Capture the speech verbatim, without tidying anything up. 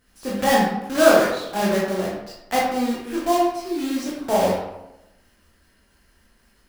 To then flourish, I recollect, at the Frivolity Music Hall.